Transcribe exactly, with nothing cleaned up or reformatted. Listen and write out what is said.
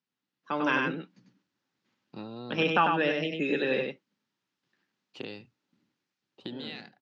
เท่านั้นไม่ให้ซ่อมเลยให้ซื้อเลยโอเคทีเนี้ย